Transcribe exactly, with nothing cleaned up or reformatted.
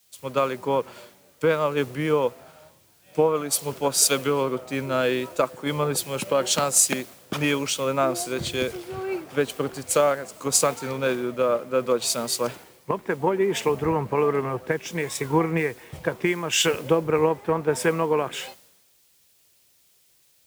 smo dali gol, penal je bio, poveli smo, posle sve bilo rutina i tako, imali smo još par šansi, nije ušlo, ali nadam se da će već protiv Cara Konstantin u nedelju da, da dođe sam svoj. Lopte bolje išlo u drugom poluvremenu, tečnije, sigurnije, kad ti imaš dobre lopte, onda je sve mnogo lakše.